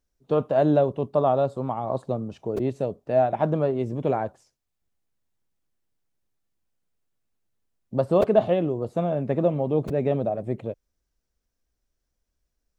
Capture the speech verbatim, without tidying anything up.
وتقعد تقلق وتقعد تطلع عليها سمعه اصلا مش كويسه وبتاع لحد ما يثبتوا العكس. بس هو كده حلو، بس انا انت كده الموضوع كده جامد على فكره.